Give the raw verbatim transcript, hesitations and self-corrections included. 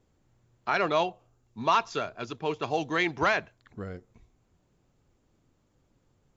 I don't know, matzah as opposed to whole grain bread. Right.